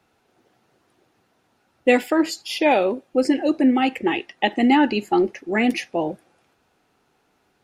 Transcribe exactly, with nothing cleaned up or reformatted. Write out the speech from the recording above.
Their first show was an open mic night at the now defunct Ranch Bowl.